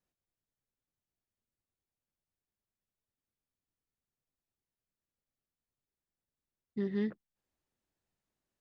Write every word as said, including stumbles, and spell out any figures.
مهم.